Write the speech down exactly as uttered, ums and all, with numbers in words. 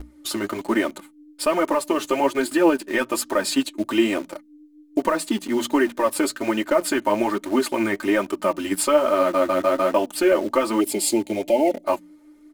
конкурентов. Самое простое, что можно сделать, это спросить у клиента. Упростить и ускорить процесс коммуникации поможет высланная клиенту таблица. В столбце указывается ссылка на товар, а